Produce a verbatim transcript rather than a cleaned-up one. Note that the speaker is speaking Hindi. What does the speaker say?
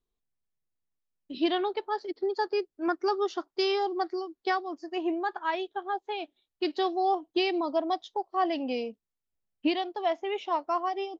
हिरणों के पास इतनी ज्यादा मतलब वो शक्ति और मतलब क्या बोल सकते हैं, हिम्मत आई कहाँ से कि जो वो ये मगरमच्छ को खा लेंगे। हिरन तो वैसे भी शाकाहारी